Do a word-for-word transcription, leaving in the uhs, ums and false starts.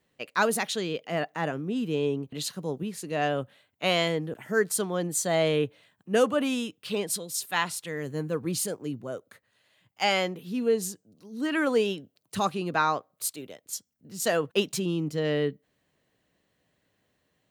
Like, I was actually at, at a meeting just a couple of weeks ago and heard someone say, nobody cancels faster than the recently woke. And he was literally talking about students. So eighteen to